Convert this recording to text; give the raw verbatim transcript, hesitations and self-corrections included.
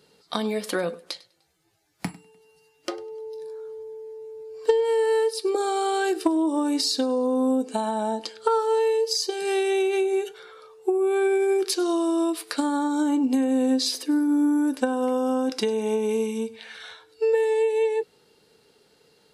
on your throat. Bend my voice so that I say words of kindness through the day.